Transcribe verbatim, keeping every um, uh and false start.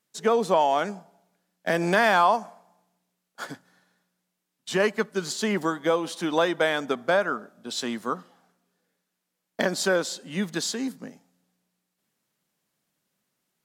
goes on, and now Jacob the deceiver goes to Laban the better deceiver and says, you've deceived me.